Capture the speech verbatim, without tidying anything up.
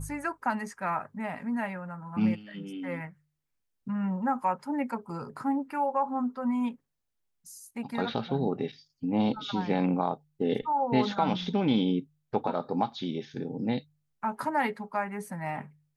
水族館でしかね、見ないようなのがう見えたりしん。て、うん、なんかとにかく環境が本当に素敵だっなんか良さたんで、そうですね。自はい。然があって。で、そうしかもシなん、ドニーとかだと街ですよね。あ、かなり都会ですね。